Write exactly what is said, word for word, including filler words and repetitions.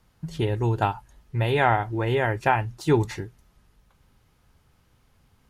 铁路的梅尔维尔站旧址。